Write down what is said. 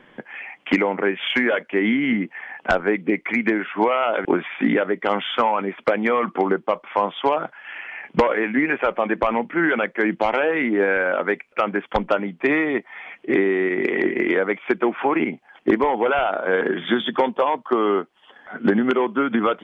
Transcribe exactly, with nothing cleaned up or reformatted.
qui l'ont reçu, accueilli avec des cris de joie, aussi avec un chant en espagnol pour le pape François. Bon, et lui ne s'attendait pas non plus à un accueil pareil, euh, avec tant de spontanéité et, et avec cette euphorie. Et bon, voilà, euh, je suis content que le numéro deux du Vatican